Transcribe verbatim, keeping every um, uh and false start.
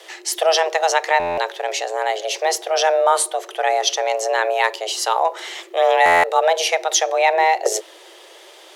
stróżem tego zakrętu, na którym się znaleźliśmy, stróżem mostów, które jeszcze między nami jakieś są, bo my dzisiaj potrzebujemy z